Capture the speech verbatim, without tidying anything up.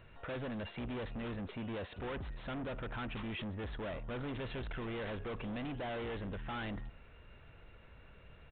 president of C B S News and C B S Sports, summed up her contributions this way: Lesley Visser's career has broken many barriers and defined